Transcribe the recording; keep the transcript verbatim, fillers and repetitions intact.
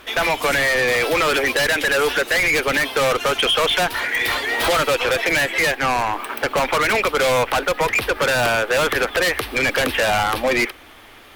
Estamos con eh, uno de los integrantes de la dupla técnica, con Héctor Tocho Sosa. Bueno, Tocho, recién me decías no estás conforme nunca, pero faltó poquito para llevarse los tres de una cancha muy difícil.